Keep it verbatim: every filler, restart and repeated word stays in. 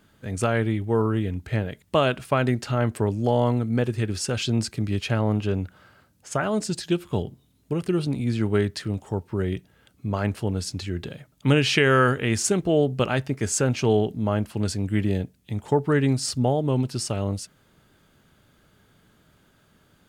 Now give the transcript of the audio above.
anxiety, worry, and panic. But finding time for long meditative sessions can be a challenge, and silence is too difficult. What if there was an easier way to incorporate mindfulness into your day? I'm going to share a simple, but I think essential mindfulness ingredient, incorporating small moments of silence.